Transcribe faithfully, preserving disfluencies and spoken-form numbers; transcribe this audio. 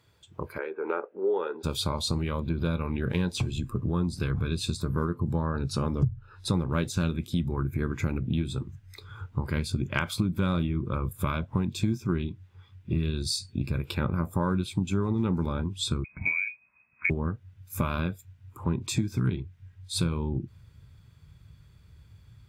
Okay, they're not ones. I saw some of y'all do that on your answers. You put ones there, but it's just a vertical bar, and it's on the it's on the right side of the keyboard if you're ever trying to use them. Okay, so the absolute value of five point two three is, you got to count how far it is from zero on the number line. So four, five point two three. So